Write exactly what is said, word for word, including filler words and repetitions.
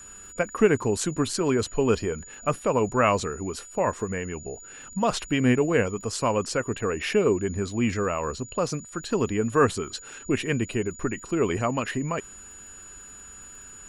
That critical supercilious Politian, a fellow browser who was far from amiable, must be made aware that the solid secretary showed in his leisure hours a pleasant fertility in verses, which indicated pretty clearly how much he might